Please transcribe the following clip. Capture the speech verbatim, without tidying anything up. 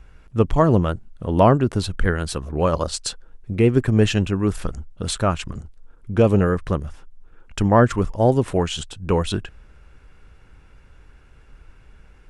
The Parliament, alarmed at this appearance of the Royalists, gave a commission to Ruthven, a Scotchman, governor of Plymouth, to march with all the forces to Dorset,